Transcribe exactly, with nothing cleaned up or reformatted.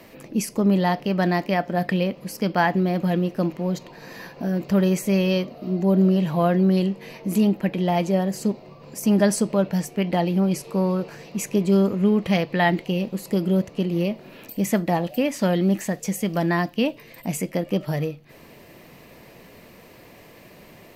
इसको मिला के बना के आप रख ले। उसके बाद मैं वर्मी कंपोस्ट, थोड़े से बोन मील, हॉर्न मील, zinc fertiliser, single super phosphate डाली हूँ। इसको इसके जो रूट है प्लांट के, उसके ग्रोथ के लिए ये सब डाल के सॉइल मिक्स अच्छे से बना के ऐसे करके भरे।